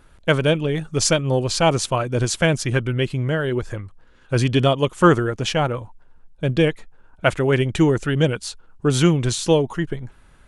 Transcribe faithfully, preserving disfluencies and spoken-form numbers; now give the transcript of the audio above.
Evidently, the sentinel was satisfied that his fancy had been making merry with him, as he did not look further at the shadow, and Dick, after waiting two or three minutes, resumed his slow creeping.